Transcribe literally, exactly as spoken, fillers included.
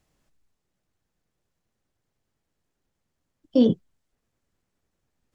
诶，